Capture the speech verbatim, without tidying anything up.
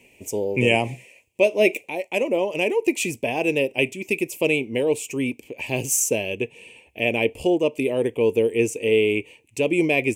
It's a little yeah. Bit. But, like, I, I don't know, and I don't think she's bad in it. I do think it's funny, Meryl Streep has said, and I pulled up the article, there is a W Magazine